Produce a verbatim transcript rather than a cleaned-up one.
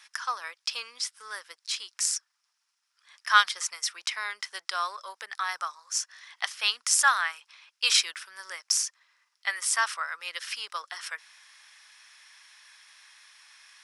Color tinged the livid cheeks. Consciousness returned to the dull, open eyeballs. A faint sigh issued from the lips, and the sufferer made a feeble effort.